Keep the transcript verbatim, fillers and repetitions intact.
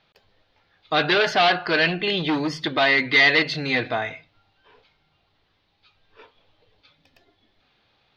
Others are currently used by a garage nearby.